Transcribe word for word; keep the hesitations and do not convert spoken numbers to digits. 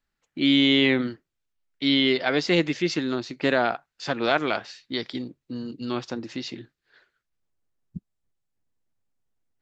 Y, y a veces es difícil no siquiera saludarlas y aquí mm, no es tan difícil.